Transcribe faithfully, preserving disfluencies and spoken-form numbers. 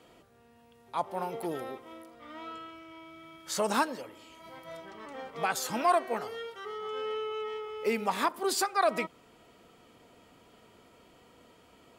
आपण को श्रद्धांजलि बा समर्पण ए महापुरुषंकर